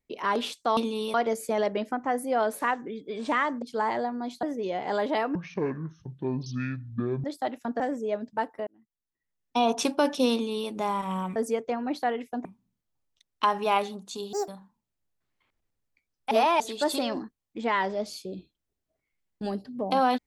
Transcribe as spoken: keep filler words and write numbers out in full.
A história, assim, ela é bem fantasiosa, sabe? Já de lá ela é uma fantasia. Ela já é uma História de fantasia dentro. história de fantasia, muito bacana. É tipo aquele da Fantasia tem uma história de fantasia. A Viagem de Chihiro. Já É, tipo assim, assistiu? já, já assisti. Muito bom. Eu acho